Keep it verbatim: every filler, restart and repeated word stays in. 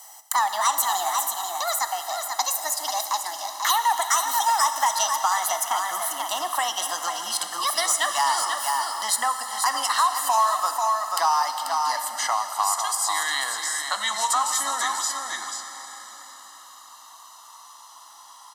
Oh, no, I haven't seen any of those. I haven't seen any of those. No, it's not very good. But this is supposed to be good. I've no idea. I don't know, but I, the thing I liked about James Bond is that it's kind of goofy. And Daniel Craig is the, the least goofy yeah, there's no guy. There's no There's no I mean, how far of a guy can you get from Sean Connery? It's just serious. I mean, well, that was serious.